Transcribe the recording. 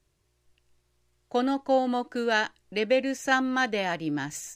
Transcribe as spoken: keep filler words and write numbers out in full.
この項目はレベルさんまであります。